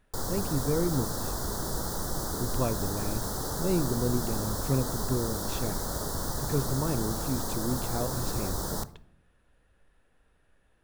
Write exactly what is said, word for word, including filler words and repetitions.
Thank you very much, replied the lad, laying the money down in front of the door of the shack, because the miner refused to reach out his hand for it.